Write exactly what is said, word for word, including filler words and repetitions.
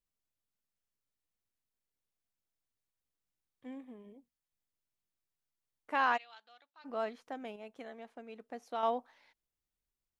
Uhum. Cara, eu adoro pagode também. Aqui na minha família, o pessoal